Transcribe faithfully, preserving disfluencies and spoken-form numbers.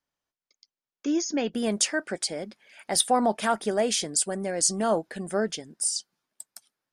These may be interpreted as formal calculations when there is no convergence.